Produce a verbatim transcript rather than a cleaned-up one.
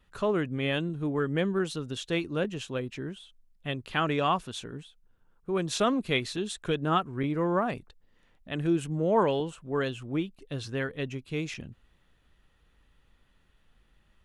colored men who were members of the state legislatures and county officers, who in some cases could not read or write, and whose morals were as weak as their education.